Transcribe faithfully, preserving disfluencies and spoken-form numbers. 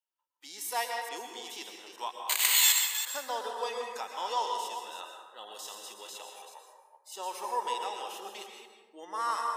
鼻塞、流鼻涕等症状。看到这关于感冒药的新闻啊，让我想起我小时候。小时候每当我生病，我妈